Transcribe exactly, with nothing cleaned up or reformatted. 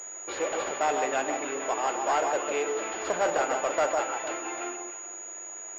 उसे अस्पताल ले जाने के लिए पहाड़ पार करके शहर जाना पड़ता था।